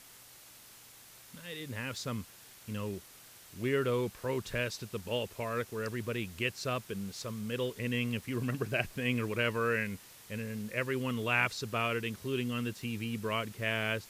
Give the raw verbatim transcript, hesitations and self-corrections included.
I didn't have some, you know, weirdo protest at the ballpark where everybody gets up in some middle inning, if you remember that thing or whatever, and, and then everyone laughs about it, including on the T V broadcast.